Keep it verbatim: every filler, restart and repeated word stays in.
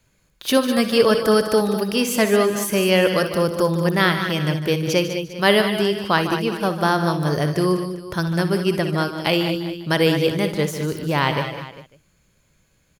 ꯆꯨꯝꯅꯒꯤ ꯑꯣꯇꯣ ꯇꯣꯡꯕꯒꯤ ꯁꯔꯨꯛ share auto ꯇꯣꯡꯕꯅ ꯍꯦꯟꯅ ꯄꯦꯟꯖꯩ, ꯃꯔꯝꯗꯤ ꯈ꯭ꯋꯥꯏꯗꯒꯤ ꯐꯕ ꯃꯃꯜ ꯑꯗꯨ ꯐꯪꯅꯕꯒꯤꯗꯃꯛ ꯑꯩ ꯃꯔꯩ ꯌꯦꯠꯅꯗ꯭ꯔꯁꯨ ꯌꯥꯔꯦ꯫